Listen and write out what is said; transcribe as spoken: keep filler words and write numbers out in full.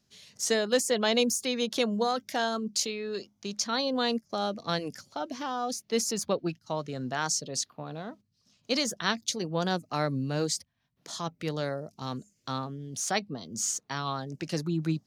So, listen, my name's Stevie Kim. Welcome to the Italian Wine Club on Clubhouse. This is what we call the Ambassador's Corner. It is actually one of our most popular um, um, segments on because we re-